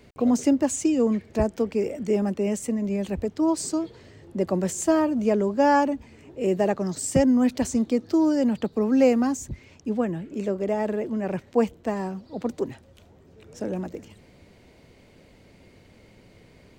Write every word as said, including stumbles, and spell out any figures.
Como siempre ha sido un trato que debe mantenerse en el nivel respetuoso, de conversar, dialogar, eh, dar a conocer nuestras inquietudes, nuestros problemas y bueno, y lograr una respuesta oportuna sobre la materia.